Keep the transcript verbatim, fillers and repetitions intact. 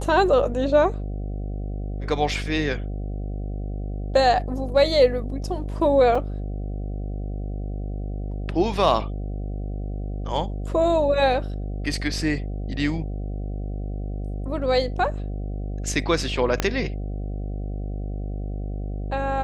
éteindre déjà? Comment je fais? Bah, vous voyez le bouton power. Power? Non? Power. Qu'est-ce que c'est? Il est où? Vous le voyez pas? C'est quoi? C'est sur la télé? Euh...